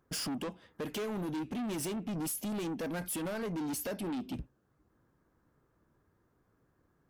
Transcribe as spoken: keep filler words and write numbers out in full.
conosciuto perché è uno dei primi esempi di stile internazionale degli Stati Uniti.